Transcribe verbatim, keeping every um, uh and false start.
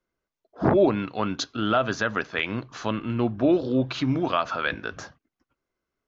Hohn und "Love Is Everything" von Noboru Kimura verwendet.